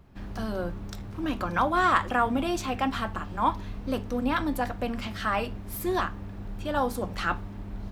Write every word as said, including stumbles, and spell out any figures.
เออพูดใหม่ก่อนเนาะว่าเราไม่ได้ใช้การผ่าตัดเนาะเหล็กตัวเนี้ยมันจะเป็นคล้ายๆเสื้อที่เราสวมทับ